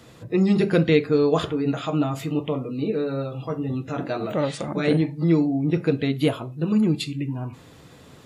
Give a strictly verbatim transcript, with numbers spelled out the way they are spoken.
ñu njëkkanteeg waxtu wi ndax xam naa fi mu toll nii xooj nañu targal la waaye ñu ñëw njëkkante jeexal dama ñëw ci liñ naan